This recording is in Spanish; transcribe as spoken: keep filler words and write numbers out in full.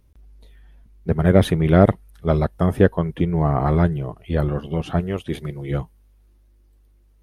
De manera similar, la lactancia continua al año y a los dos años disminuyó.